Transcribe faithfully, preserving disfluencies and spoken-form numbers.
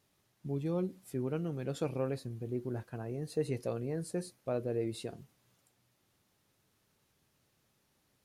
Bujold figuró en numerosos roles en películas canadienses y estadounidenses para televisión.